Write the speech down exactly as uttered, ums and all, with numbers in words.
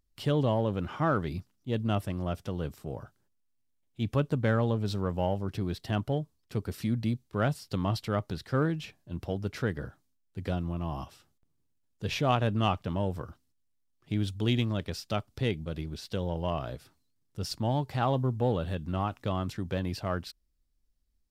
killed Olive and Harvey, he had nothing left to live for. He put the barrel of his revolver to his temple, took a few deep breaths to muster up his courage, and pulled the trigger. The gun went off. The shot had knocked him over. He was bleeding like a stuck pig, but he was still alive. The small caliber bullet had not gone through Benny's heart.